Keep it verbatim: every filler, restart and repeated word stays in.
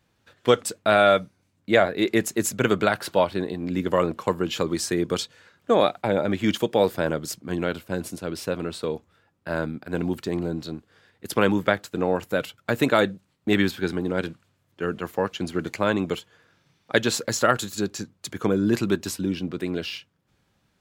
But uh, yeah, it, it's it's a bit of a black spot in, in League of Ireland coverage, shall we say. But no, I, I'm a huge football fan. I was a United fan since I was seven or so. Um, and then I moved to England, and it's when I moved back to the north that I think I maybe it was because Man United, their their fortunes were declining, but I just I started to, to, to become a little bit disillusioned with English